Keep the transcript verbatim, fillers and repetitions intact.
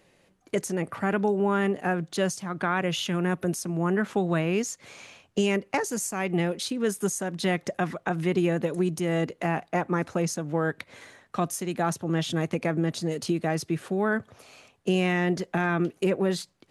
It's an incredible one of just how God has shown up in some wonderful ways. And as a side note, she was the subject of a video that we did at, at my place of work called City Gospel Mission. I think I've mentioned it to you guys before. And um, it was